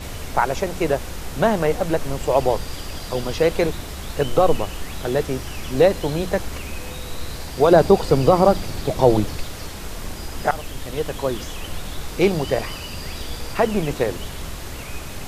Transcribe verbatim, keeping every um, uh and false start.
فعلشان كده مهما يقابلك من صعوبات أو مشاكل، الضربة التي لا تميتك ولا تقسم ظهرك تقويك. اعرف إمكانياتك كويس، إيه المتاح. هدي مثال،